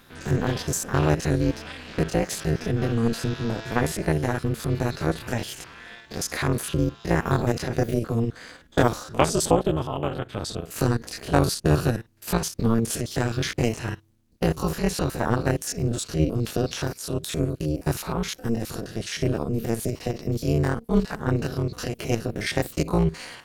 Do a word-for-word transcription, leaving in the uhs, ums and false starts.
Ein altes Arbeiterlied, getextet in den neunzehnhundertdreißiger Jahren von Bertolt Brecht. Das Kampflied der Arbeiterbewegung. Doch was ist heute noch Arbeiterklasse? Fragt Klaus Dörre, fast neunzig Jahre später. Der Professor für Arbeits-, Industrie- und Wirtschaftssoziologie erforscht an der Friedrich-Schiller-Universität in Jena unter anderem prekäre Beschäftigung,